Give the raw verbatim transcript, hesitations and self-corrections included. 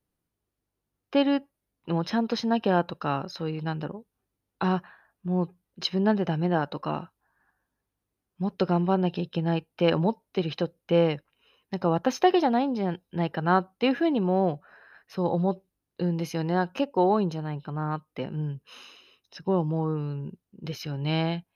てるのもちゃんとしなきゃとか、そういうなんだろう、あ、もう自分なんてダメだとか、もっと頑張んなきゃいけないって思ってる人って、なんか私だけじゃないんじゃないかなっていう風にも、そう思うんですよね。なんか結構多いんじゃないかなって、うん、すごい思うんですよね。